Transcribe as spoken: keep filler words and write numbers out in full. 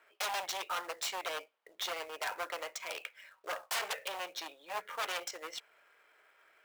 energy on the two-day journey that we're going to take. Whatever energy you put into this